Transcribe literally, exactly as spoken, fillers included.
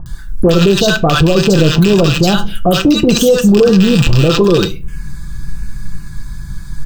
परदेशात पाठवायच्या रकमेवरच्या अटी टिकेमुळे मी भडकलोय.